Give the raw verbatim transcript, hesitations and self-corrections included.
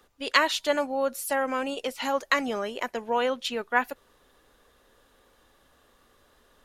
The Ashton Awards ceremony is held annually at the Royal Geographical